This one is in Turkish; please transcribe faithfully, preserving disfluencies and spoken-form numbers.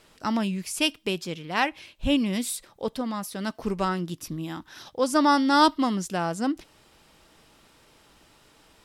Ama yüksek beceriler henüz otomasyona kurban gitmiyor. O zaman ne yapmamız lazım?